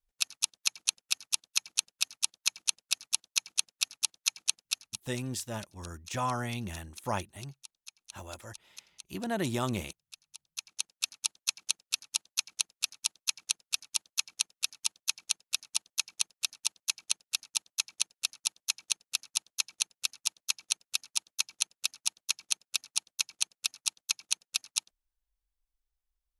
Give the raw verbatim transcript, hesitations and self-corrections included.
Things that were jarring and frightening, however, even at a young age.